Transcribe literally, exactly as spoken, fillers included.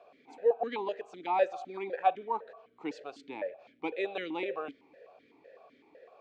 So we're, we're going to look at some guys this morning that had to work Christmas Day, but in their labor,